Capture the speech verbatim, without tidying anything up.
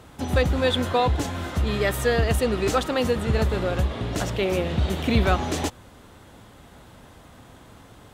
Tudo feito no mesmo copo e essa é sem dúvida. Gosto também da desidratadora, acho que é incrível.